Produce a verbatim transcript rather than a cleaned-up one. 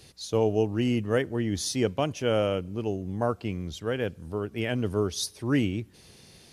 So we'll read right where you see a bunch of little markings right at ver- the end of verse three.